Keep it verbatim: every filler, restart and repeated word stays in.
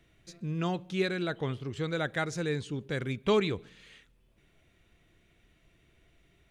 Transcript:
no quieren la construcción de la cárcel en su territorio.